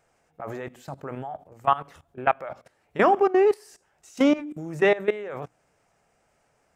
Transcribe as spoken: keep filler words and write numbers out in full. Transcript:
bah, vous allez tout simplement vaincre la peur. Et en bonus, si vous avez